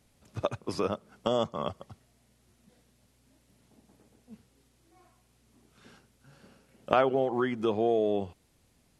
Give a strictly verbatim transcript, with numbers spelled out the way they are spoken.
Thought I was a uh-huh. I won't read the whole